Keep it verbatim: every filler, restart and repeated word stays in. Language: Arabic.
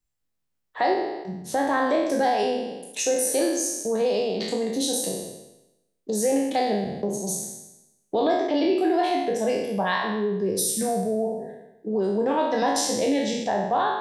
حلو؟ فاتعلمت بقى إيه شوية skills وهي إيه الcommunication skill إزاي نتكلم والله تكلمي كل واحد بطريقته بعقله بأسلوبه و ونقعد نmatch الenergy بتاعة بعض.